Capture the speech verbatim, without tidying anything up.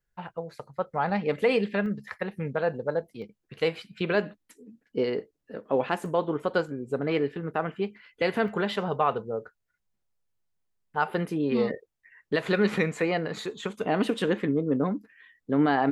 او ثقافات معينه، يعني بتلاقي الافلام بتختلف من بلد لبلد. يعني بتلاقي في في بلد، آه، او حسب برضه الفتره الزمنيه اللي الفيلم اتعمل فيها، تلاقي الافلام كلها شبه بعض بدرجه. عارفه انت، مم. الافلام الفرنسيه، أنا ش- شفت، انا ما شفتش غير فيلمين منهم، اللي هم